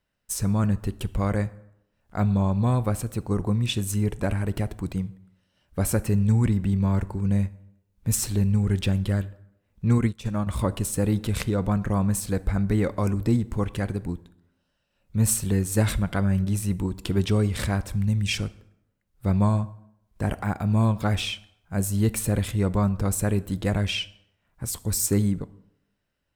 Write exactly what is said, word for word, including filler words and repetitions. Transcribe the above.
سمان تکه پاره. اما ما وسط گرگ و میش زیر در حرکت بودیم، وسط نوری بیمارگونه مثل نور جنگل، نوری چنان خاکستری که خیابان را مثل پنبه آلوده‌ای پر کرده بود، مثل زخم غم‌انگیزی بود که به جایی ختم نمی‌شد و ما در اعماقش از یک سر خیابان تا سر دیگرش از غصه‌ای